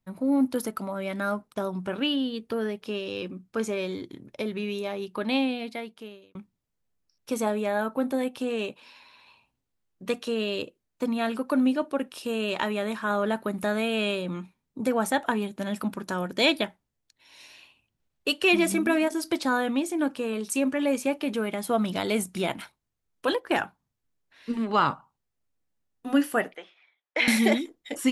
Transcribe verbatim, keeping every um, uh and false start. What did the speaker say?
juntos, de cómo habían adoptado un perrito, de que pues él, él vivía ahí con ella y que, que se había dado cuenta de que, de que tenía algo conmigo porque había dejado la cuenta de, de WhatsApp abierta en el computador de ella. Y que ella siempre había Mm. sospechado de mí, sino que él siempre le decía que yo era su amiga lesbiana. Ponle cuidado. Wow. Muy fuerte. Ujú. Sí,